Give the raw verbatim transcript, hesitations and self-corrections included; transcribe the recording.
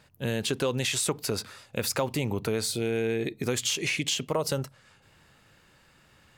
czy ty odniesiesz sukces w scoutingu. To jest, to jest trzydzieści trzy procent